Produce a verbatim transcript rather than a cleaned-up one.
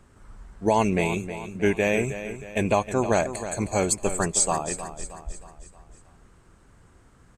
Ronmy, Boudet, and Doctor Rec composed the French side.